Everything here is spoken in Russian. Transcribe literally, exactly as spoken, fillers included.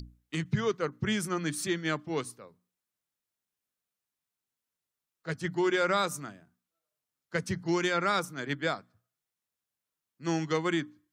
И Петр, признанный всеми апостол. Категория разная. Категория разная, ребят. Но он говорит,